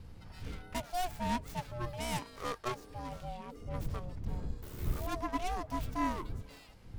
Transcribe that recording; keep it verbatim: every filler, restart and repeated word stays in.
Такие средства помогли оставить. Она говорила то, что